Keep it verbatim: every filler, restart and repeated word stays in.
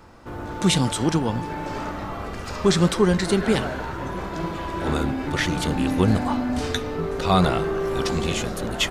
不想阻止我吗？为什么突然之间变了？我们不是已经离婚了吗？他呢有重新选择的权